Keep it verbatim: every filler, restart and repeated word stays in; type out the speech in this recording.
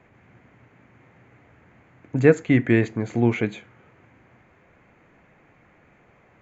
детские песни слушать